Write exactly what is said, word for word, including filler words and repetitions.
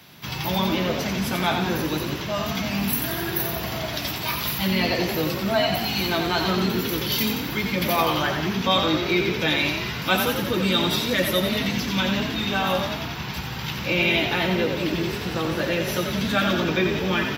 My mom ended up taking some out because it was the clothing. And then I got this little blankie, and I'm not gonna leave this little cute freaking bottle. Like, this bottle is everything. My sister put me on. She had so many of these for my nephew, y'all. And I ended up getting these because I was like, that's so cute. Y'all know when the baby born,